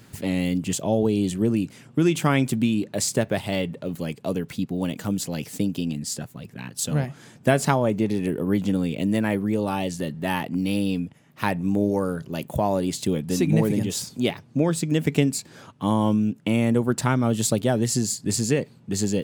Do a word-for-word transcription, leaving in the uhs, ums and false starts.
and just always really, really trying to be a step ahead of like other people when it comes to like thinking and stuff like that. So right. that's how I did it originally. And then I realized that that name had more like qualities to it than more than just yeah more significance. Um, and over time, I was just like, yeah, this is this is it. This is it.